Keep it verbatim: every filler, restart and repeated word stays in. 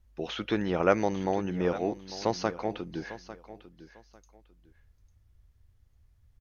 Pour soutenir l'amendement numéro cent cinquante-deux.